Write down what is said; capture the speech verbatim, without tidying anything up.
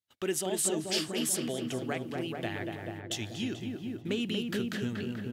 but is also traceable directly back to you. Maybe Cocoon.